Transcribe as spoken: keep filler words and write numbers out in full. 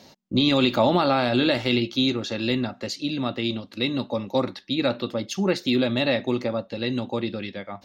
Nii oli ka omal ajal ülehelikiirusel lennates ilma teinud lennu Concorde piiratud vaid suuresti üle mere kulgevate lennukoridoridega.